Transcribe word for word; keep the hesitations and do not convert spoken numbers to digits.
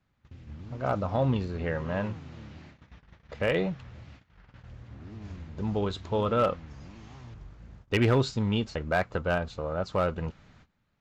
My God, the homies is here, man. Okay. Them boys pull it up. They be hosting meets like back to back, so that's why I've been